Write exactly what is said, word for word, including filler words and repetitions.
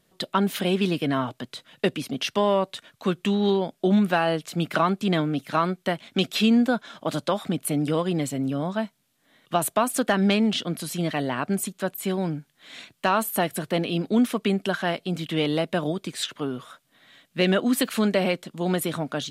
an Freiwilligenarbeit. Etwas mit Sport, Kultur, Umwelt, Migrantinnen und Migranten, mit Kindern oder doch mit Seniorinnen und Senioren? Was passt zu dem Mensch und zu seiner Lebenssituation? Das zeigt sich dann im unverbindlichen, individuellen Beratungsgespräch. Wenn man herausgefunden hat, wo man sich engagiert,